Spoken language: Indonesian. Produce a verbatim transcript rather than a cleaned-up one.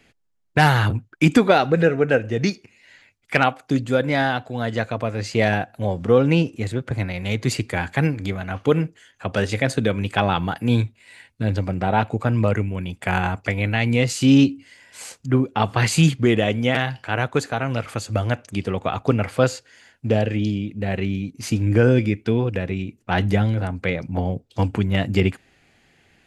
Nah, itu Kak, bener-bener. Jadi, kenapa tujuannya aku ngajak Kak Patricia ngobrol nih? Ya sebenarnya pengen nanya itu sih Kak. Kan gimana pun Kak Patricia kan sudah menikah lama nih. Dan sementara aku kan baru mau nikah. Pengen nanya sih, du, apa sih bedanya? Karena aku sekarang nervous banget gitu loh Kak. Aku nervous dari dari single gitu, dari lajang sampai mau mempunyai jadi